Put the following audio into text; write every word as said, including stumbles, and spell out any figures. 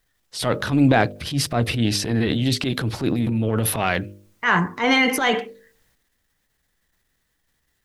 start coming back piece by piece, and it, you just get completely mortified. Yeah. And then it's like,